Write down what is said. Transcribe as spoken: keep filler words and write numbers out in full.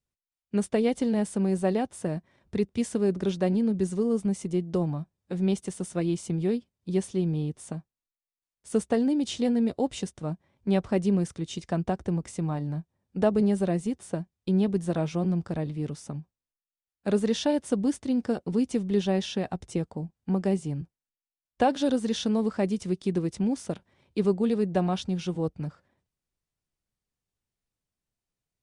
Настоятельная самоизоляция предписывает гражданину безвылазно сидеть дома, вместе со своей семьей, если имеется. С остальными членами общества необходимо исключить контакты максимально, дабы не заразиться и не быть зараженным коронавирусом. Разрешается быстренько выйти в ближайшую аптеку, магазин. Также разрешено выходить выкидывать мусор и выгуливать домашних животных,